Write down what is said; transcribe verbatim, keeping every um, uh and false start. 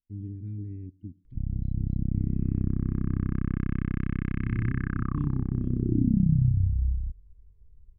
in generale tutto, nel senso che